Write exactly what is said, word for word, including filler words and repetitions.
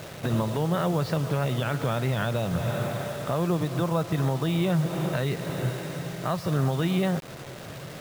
المنظومة أو وسمتها أي جعلت عليها علامة. قوله بالدرة المضية أي أصل المضية